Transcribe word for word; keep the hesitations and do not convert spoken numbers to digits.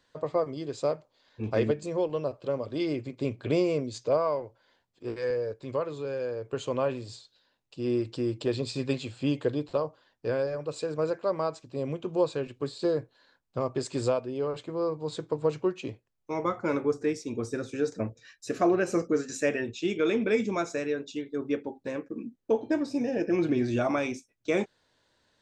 pra família, sabe? Aí vai Entendi. desenrolando a trama ali, vi- tem crimes e tal. É, tem vários é, personagens que, que, que a gente se identifica ali e tal. É, é uma das séries mais aclamadas que tem. É muito boa a série. Depois você dá uma pesquisada aí, eu acho que vo- você pode curtir. Oh, bacana, gostei sim, gostei da sugestão. Você falou dessas coisas de série antiga, eu lembrei de uma série antiga que eu vi há pouco tempo, pouco tempo assim, né? Tem uns meses já, mas que é